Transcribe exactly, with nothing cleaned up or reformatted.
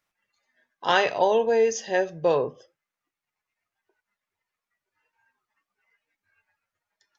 I always have both.